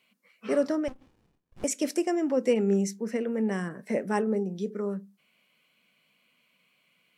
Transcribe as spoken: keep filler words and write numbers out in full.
Και ρωτώ με, ε, σκεφτήκαμε ποτέ εμείς που θέλουμε να βάλουμε την Κύπρο